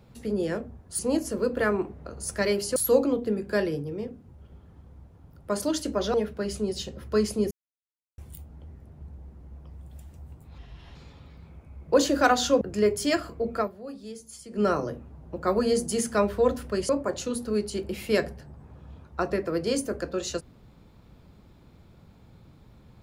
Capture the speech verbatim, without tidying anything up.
В спине снится вы прям, скорее всего, согнутыми коленями. Послушайте, пожалуйста, в пояснице. В пояснице. Очень хорошо для тех, у кого есть сигналы, у кого есть дискомфорт в пояснице. Почувствуете эффект от этого действия, который сейчас...